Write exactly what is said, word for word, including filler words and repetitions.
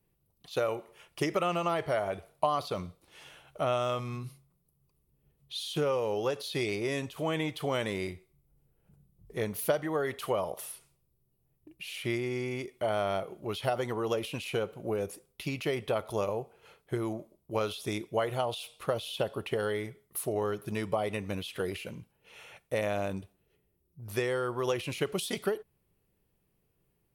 So keep it on an iPad. Awesome. Um, so let's see. In twenty twenty, in February twelfth, she uh, was having a relationship with T J Ducklo, who was the White House press secretary for the new Biden administration. And their relationship was secret.